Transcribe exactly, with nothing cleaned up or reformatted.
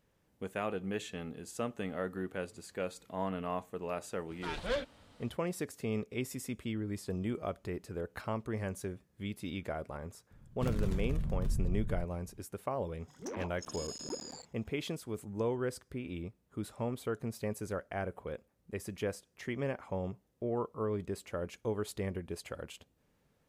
without admission is something our group has discussed on and off for the last several years. In twenty sixteen, A C C P released a new update to their comprehensive V T E guidelines. One of the main points in the new guidelines is the following, and I quote, "In patients with low-risk P E whose home circumstances are adequate, they suggest treatment at home or early discharge over standard discharged."